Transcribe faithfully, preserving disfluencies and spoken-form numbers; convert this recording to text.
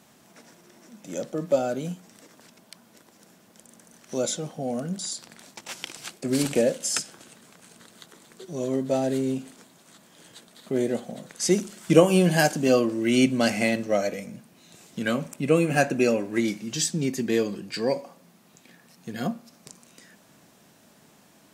the upper body, lesser horns, three guts, lower body, greater horn. See, you don't even have to be able to read my handwriting. You know, you don't even have to be able to read. You just need to be able to draw. You know?